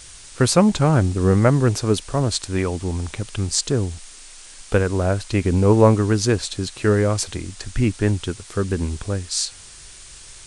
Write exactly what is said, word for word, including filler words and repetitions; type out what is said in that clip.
For some time the remembrance of his promise to the old woman kept him still, but at last he could no longer resist his curiosity to peep into the forbidden place.